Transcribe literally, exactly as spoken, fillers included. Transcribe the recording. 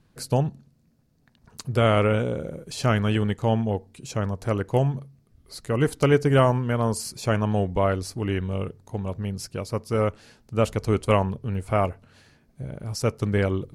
sexton. Där China Unicom och China Telecom ska lyfta lite grann medan China Mobiles volymer kommer att minska. Så att det där ska ta ut varandra ungefär. Jag har sett en del